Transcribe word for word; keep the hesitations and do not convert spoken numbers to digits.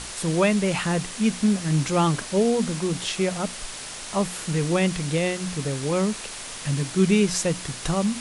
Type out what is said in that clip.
So when they had eaten and drunk all the goods, cheer up, off they went again to their work, and the goody said to Tom,